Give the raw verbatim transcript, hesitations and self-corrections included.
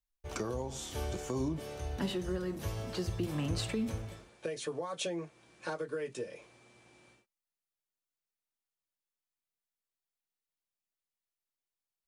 Girls, the food. I should really just be mainstream. Thanks for watching. Have a great day.